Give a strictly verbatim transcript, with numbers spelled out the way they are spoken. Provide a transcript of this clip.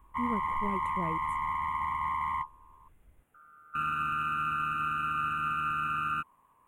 You are quite right.